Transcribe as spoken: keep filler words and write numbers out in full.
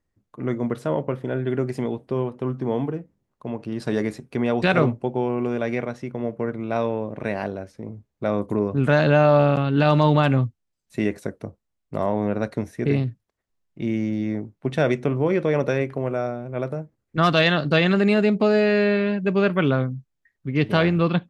con lo que conversamos, pues al final yo creo que sí me gustó hasta el último hombre, como que yo sabía que, sí- que me iba a gustar un Claro, poco lo de la guerra así como por el lado real, así, lado crudo. el ra- lado, lado más humano. Sí, exacto. No, la verdad es que un siete. Sí. Y, pucha, ¿has visto el boy o todavía no te da como la, la lata? No, todavía no, todavía no he tenido tiempo de, de poder verla. Porque estaba Ya. viendo otras